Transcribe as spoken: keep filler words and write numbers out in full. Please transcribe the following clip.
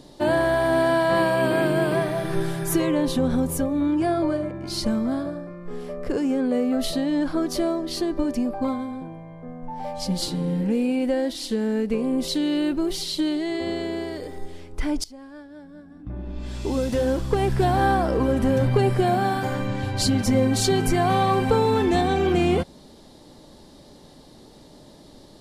虽然说好总要微笑啊，可眼泪有时候就是不听话。现实里的设定是不是太假？我的回合，我的回合，时间失调不能逆。